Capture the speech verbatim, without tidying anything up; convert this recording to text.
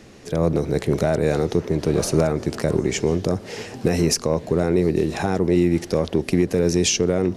Adnak nekünk árajánlatot, mint ahogy azt az államtitkár úr is mondta. Nehéz kalkulálni, hogy egy három évig tartó kivitelezés során